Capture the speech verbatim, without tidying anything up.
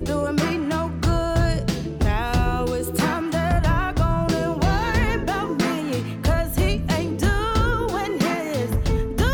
Doing me no good. Now it's time that I go and worry about me, cause he ain't doing his.